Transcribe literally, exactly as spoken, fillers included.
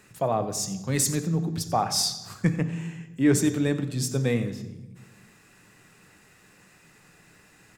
falava assim, conhecimento não ocupa espaço. E eu sempre lembro disso também, assim.